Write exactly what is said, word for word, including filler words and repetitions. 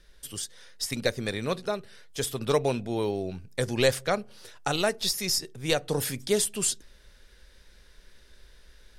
τους στην καθημερινότητα και στον τρόπο που εδουλεύκαν, αλλά και στις διατροφικές τους